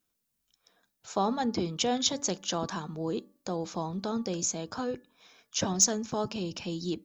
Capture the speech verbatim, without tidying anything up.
訪問團將出席座談會，到訪當地社區、創新科技企業